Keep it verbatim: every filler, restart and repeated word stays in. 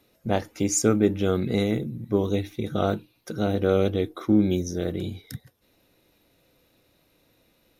وقتی صبح جمعه با رفیقات قراره کو میذاری؟